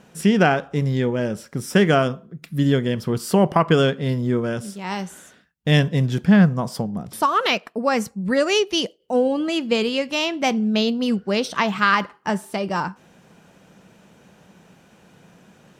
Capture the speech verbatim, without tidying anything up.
See that in the U S because Sega video games were so popular in U S. Yes. And in Japan, not so much. Sonic was really the only video game that made me wish I had a Sega.